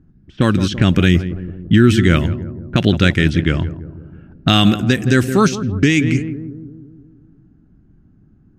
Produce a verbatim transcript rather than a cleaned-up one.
started this company years ago, a couple of decades ago. Um, th- their first big